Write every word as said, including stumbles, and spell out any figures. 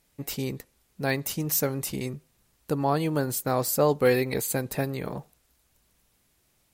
nineteenth, nineteen seventeen, the monument is now celebrating its centennial.